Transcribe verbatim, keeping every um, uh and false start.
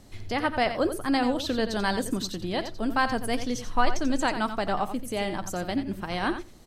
Der hat bei uns an der Hochschule Journalismus studiert und war tatsächlich heute Mittag noch bei der offiziellen Absolventenfeier.